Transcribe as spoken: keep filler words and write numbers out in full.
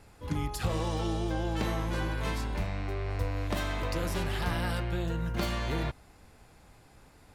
be told. It doesn't happen in